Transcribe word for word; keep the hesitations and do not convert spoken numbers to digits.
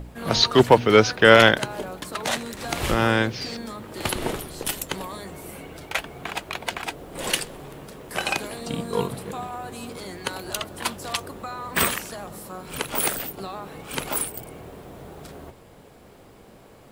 A scooper for this guy. Nice.